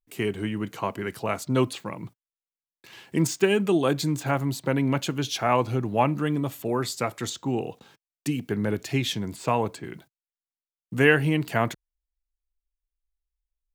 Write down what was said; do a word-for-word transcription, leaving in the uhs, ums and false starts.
kid who you would copy the class notes from. Instead, the legends have him spending much of his childhood wandering in the forests after school, deep in meditation and solitude. There he encountered